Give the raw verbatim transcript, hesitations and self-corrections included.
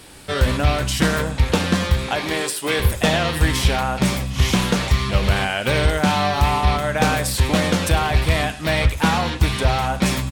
An archer, I'd miss with every shot. No matter how hard I squint, I can't make out the dot.